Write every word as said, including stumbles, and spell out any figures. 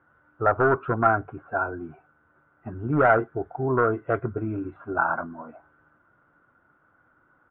La voĉo mankis al li, en liaj okuloj ekbrilis larmoj.